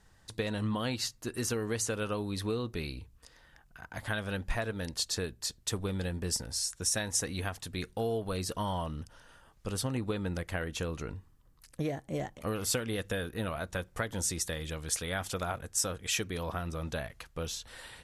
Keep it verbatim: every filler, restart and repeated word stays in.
been and might, is there a risk that it always will be, a kind of an impediment to, to, to women in business? The sense that you have to be always on, but it's only women that carry children. Yeah, yeah. Or certainly at the, you know, at the pregnancy stage, obviously. After that, it's, uh, it should be all hands on deck. But